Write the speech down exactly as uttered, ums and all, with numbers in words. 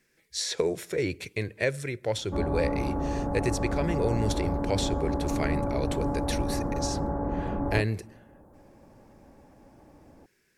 so fake in every possible way that it's becoming almost impossible to find out what the truth is. And